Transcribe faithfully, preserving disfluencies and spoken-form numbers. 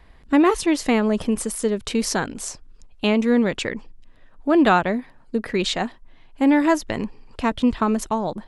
My master's family consisted of two sons, Andrew and Richard, one daughter, Lucretia, and her husband, Captain Thomas Auld.